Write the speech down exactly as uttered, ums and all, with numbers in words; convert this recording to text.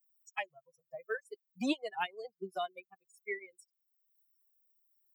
high levels of diversity. Being an island, Luzon may have experienced